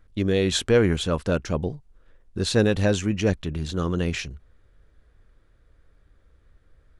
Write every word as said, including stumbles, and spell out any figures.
You may spare yourself that trouble. The Senate has rejected his nomination.